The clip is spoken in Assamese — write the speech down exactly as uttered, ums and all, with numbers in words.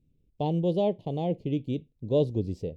পাণবজাৰ থানাৰ খিৰিকীত গছ গজিছে।